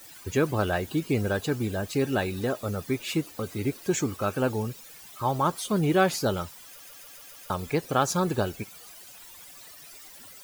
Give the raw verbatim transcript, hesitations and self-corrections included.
म्हज्या भलायकी केंद्राच्या बिलाचेर लायिल्ल्या अनपेक्षीत अतिरिक्त शुल्काक लागून हांव मातसो निराश जालां. सामकें त्रासांत घालपी